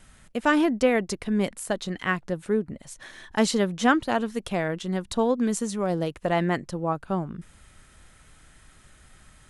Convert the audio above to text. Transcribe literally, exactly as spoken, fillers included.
If I had dared to commit such an act of rudeness, I should have jumped out of the carriage and have told Missus Roylake that I meant to walk home.